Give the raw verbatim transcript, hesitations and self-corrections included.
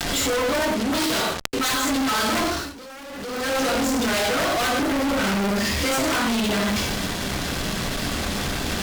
छोटो दिमाग से निकाल दो दो हजार चौबीस इंजॉय करो और फिर वो काम हो जैसे काम नहीं किया